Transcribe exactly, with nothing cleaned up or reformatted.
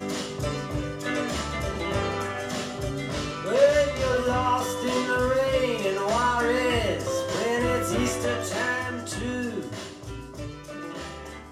When you're lost in the rain in Juarez, when it's Easter time too.